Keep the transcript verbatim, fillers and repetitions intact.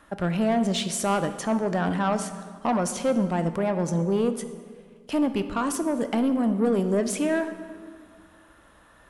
up her hands as she saw the tumble-down house, almost hidden by the brambles and weeds. Can it be possible that anyone really lives here?